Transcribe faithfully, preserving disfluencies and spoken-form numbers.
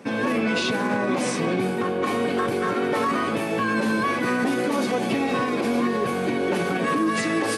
Because what can I do if my future's